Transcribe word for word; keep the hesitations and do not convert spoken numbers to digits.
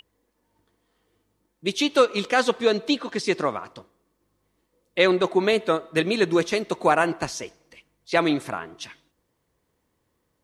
Vi cito il caso più antico che si è trovato. È un documento del milleduecentoquarantasette. Siamo in Francia.